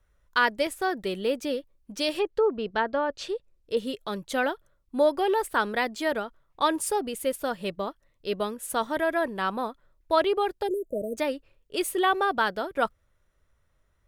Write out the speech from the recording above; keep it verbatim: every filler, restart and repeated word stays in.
ଆଦେଶ ଦେଲେ ଯେ ଯେହେତୁ ବିବାଦ ଅଛି, ଏହି ଅଞ୍ଚଳ ମୋଗଲ ସାମ୍ରାଜ୍ୟର ଅଂଶବିଶେଷ ହେବ ଏବଂ ସହରର ନାମ ପରିବର୍ତ୍ତନ କରାଯାଇ ଇସ୍‌ଲାମାବାଦ ରଖ ।